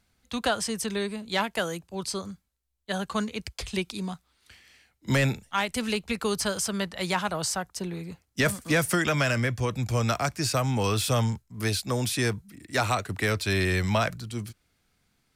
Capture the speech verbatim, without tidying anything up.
Du gad sige tillykke. Jeg gad ikke bruge tiden. Jeg havde kun et klik i mig. Men... Ej, det vil ikke blive godtaget som et... Jeg har da også sagt tillykke. Jeg, jeg føler, man er med på den på nøjagtig samme måde, som hvis nogen siger, jeg har købt gave til mig. Du,